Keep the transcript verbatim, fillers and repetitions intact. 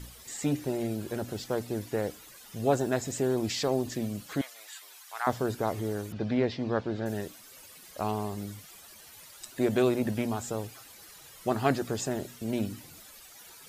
see things in a perspective that wasn't necessarily shown to you previously. When I first got here, the B S U represented um, the ability to be myself, one hundred percent me.